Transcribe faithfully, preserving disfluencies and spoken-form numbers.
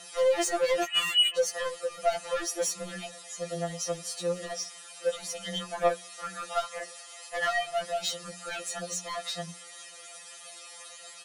There's a river just found with the black horse this morning, said the nice-old stewardess, producing an envelope from her locker, and eyeing our nation with great satisfaction.